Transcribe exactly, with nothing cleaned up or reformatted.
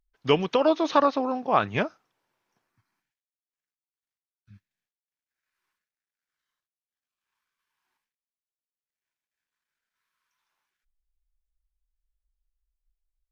너무 떨어져 살아서 그런 거 아니야?